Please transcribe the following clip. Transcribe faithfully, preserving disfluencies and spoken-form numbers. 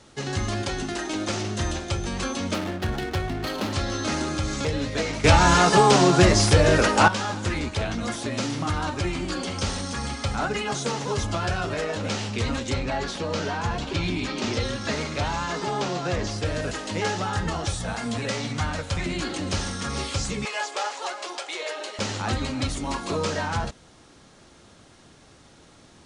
El pecado de ser africanos en Madrid. Abrí los ojos para ver que no llega el sol aquí. El pecado de ser ébano, sangre y marfil. Si miras bajo a tu piel hay un mismo corazón.